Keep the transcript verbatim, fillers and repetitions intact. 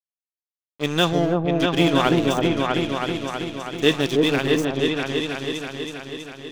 إنه جبريل عليه سيدنا جبريل عليه